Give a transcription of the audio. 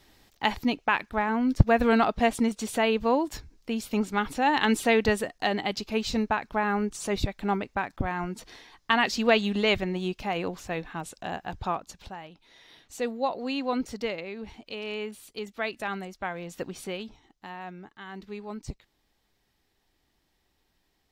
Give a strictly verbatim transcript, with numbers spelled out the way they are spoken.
ethnic background, whether or not a person is disabled. These things matter, and so does an education background, socioeconomic background, and actually where you live in the U K also has a, a part to play. So what we want to do is is break down those barriers that we see, um, and we want to